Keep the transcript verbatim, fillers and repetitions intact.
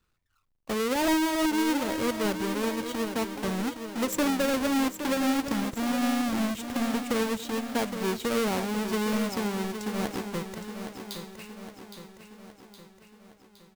Olubalama lw'ennyanja Edward olw'obukiikakkono lusembereza amaserengeto mazima mu kitundu ky'obukiikaddyo eky'olwabunzi lw'ensi oluyitibwa Equator.